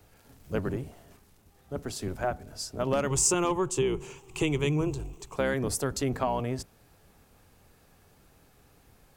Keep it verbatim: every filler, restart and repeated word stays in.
liberty, and the pursuit of happiness. And that letter was sent over to the King of England, declaring those thirteen colonies